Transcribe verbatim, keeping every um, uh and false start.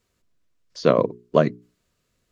So like